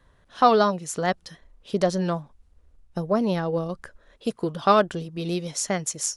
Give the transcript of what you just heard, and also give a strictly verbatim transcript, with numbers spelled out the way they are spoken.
How long he slept, he doesn't know, but when he awoke, he could hardly believe his senses.